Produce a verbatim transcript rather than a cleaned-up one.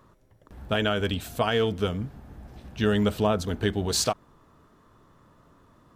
They know that he failed them during the floods when people were stuck.